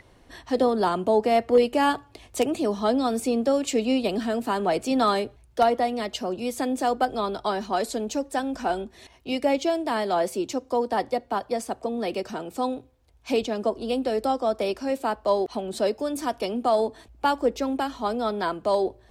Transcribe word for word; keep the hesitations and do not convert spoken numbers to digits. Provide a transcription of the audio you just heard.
去到南部嘅貝加，整條海岸線都處於影響範圍之內。該低壓槽於新州北岸外海迅速增強，預計將帶來時速高達一百一十公里嘅強風。氣象局已經對多個地區發佈洪水觀察警報，包括中北海岸南部、